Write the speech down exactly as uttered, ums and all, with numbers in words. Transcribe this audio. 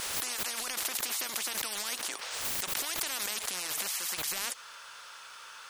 They, they would have fifty-seven percent don't like you. The point that I'm making is this is exactly